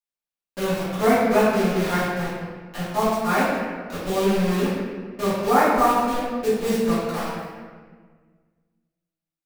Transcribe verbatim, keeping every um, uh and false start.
There was a great rumbling behind them, and outside, the boy knew, drove right past him with his dog cart.